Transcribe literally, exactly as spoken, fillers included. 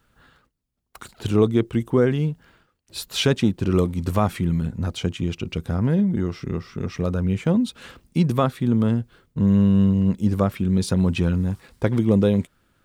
trylogię prequeli. Z trzeciej trylogii dwa filmy, na trzeci jeszcze czekamy, już, już, już lada miesiąc. I dwa filmy, mm, i dwa filmy samodzielne. Tak wyglądają